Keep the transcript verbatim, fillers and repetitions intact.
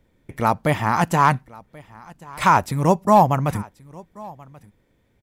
กลับไปหาอาจารย์ข้าจึงรบร่อมันมาถึง